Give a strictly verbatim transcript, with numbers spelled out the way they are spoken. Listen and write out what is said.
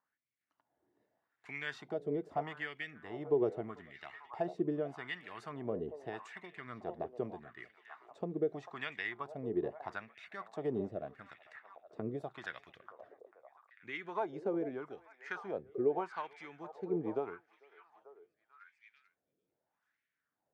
국내 시가총액 삼 위 기업인 네이버가 젊어집니다. 팔십일 년생인 여성 임원이 새해 최고 경영자로 낙점됐는데요. 천구백구십구 년 네이버 창립 이래 가장 파격적인 인사라는 평가입니다. 장규석 기자가 보도합니다. 네이버가 이사회를 열고 최수연 글로벌 사업지원부 책임 리더를